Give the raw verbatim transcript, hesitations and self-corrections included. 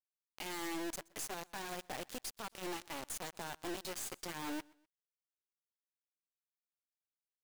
And so I finally thought, it keeps popping in my head, so I thought, let me just sit down